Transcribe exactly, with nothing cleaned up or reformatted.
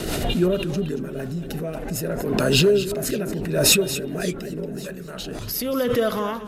Il y aura toujours des maladies qui, va, qui seront contagieuses parce que la population sur Maïk est énorme dans les marchés. Sur le terrain,